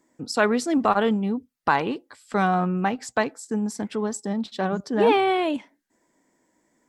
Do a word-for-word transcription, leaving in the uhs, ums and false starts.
So I recently bought a new bike from Mike's Bikes in the Central West End. Shout out to them. Yay!